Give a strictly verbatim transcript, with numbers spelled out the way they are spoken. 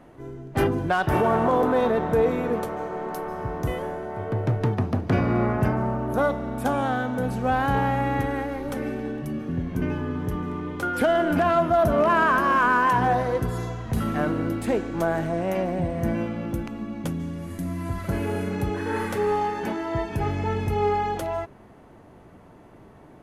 Not one more minute, baby. The time is right. Turn down the lights and take my hand.